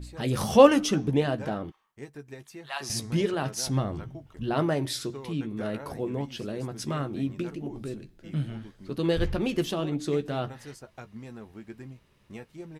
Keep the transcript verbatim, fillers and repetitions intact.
היכולת של בני אדם להסביר לעצמם למה הם סוטים מהעקרונות שלהם עצמם היא בלתי מוגבלת. זאת אומרת, תמיד אפשר למצוא את